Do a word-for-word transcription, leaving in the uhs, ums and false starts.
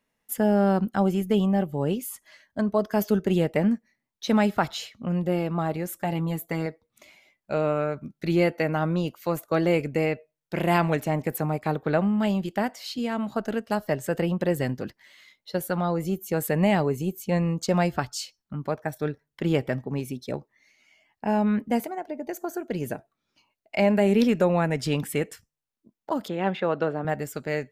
să auziți de Inner Voice în podcastul Prieten, Ce mai faci? Unde Marius, care mi este uh, prieten, amic, fost coleg de prea mulți ani cât să mai calculăm, m-a invitat și am hotărât la fel să trăim prezentul. Și o să mă auziți, o să ne auziți în Ce mai faci? În podcastul Prieten, cum îi zic eu. Um, de asemenea, pregătesc o surpriză. And I really don't want to jinx it. Ok, am și eu o doza mea de super